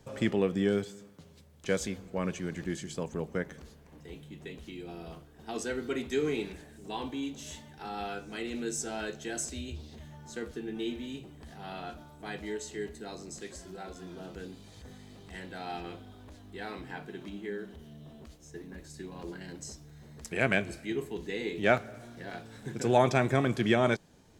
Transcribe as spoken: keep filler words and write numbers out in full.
People of the Earth. Jesse, why don't you introduce yourself real quick? Thank you, thank you. Uh, how's everybody doing? Long Beach. Uh, my name is uh, Jesse. Served in the Navy. Uh, five years here, two thousand six to two thousand eleven. And uh, yeah, I'm happy to be here, sitting next to uh, Lance. Yeah, man. It's a beautiful day. Yeah. Yeah. It's a long time coming, to be honest.